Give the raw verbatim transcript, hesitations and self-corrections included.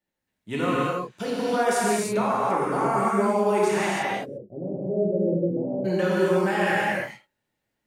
You know, people ask me, Doctor, why are you always happy? No matter.